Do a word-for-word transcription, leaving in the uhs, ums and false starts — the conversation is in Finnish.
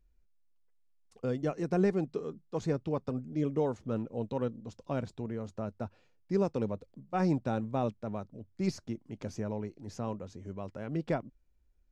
Ja, ja tämän levyn to, tosiaan tuottanut Neil Dorfman on todennut tuosta Air Studiosta, että tilat olivat vähintään välttävät, mutta diski, mikä siellä oli, niin soundasi hyvältä. Ja mikä